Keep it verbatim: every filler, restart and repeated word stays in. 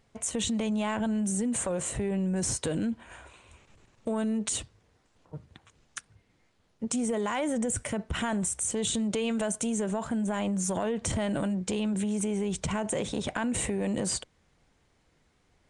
zwischen den Jahren sinnvoll füllen müssten. Und diese leise Diskrepanz zwischen dem, was diese Wochen sein sollten und dem, wie sie sich tatsächlich anfühlen, ist